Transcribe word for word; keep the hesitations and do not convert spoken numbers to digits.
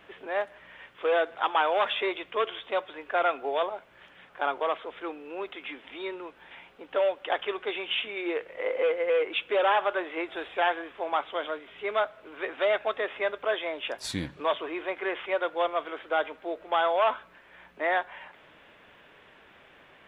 né? Foi a, a maior cheia de todos os tempos em Carangola. Carangola sofreu muito, Divino. Então, aquilo que a gente é, esperava das redes sociais, das informações lá de cima, vem acontecendo para a gente. Sim. Nosso rio vem crescendo agora numa velocidade um pouco maior, né?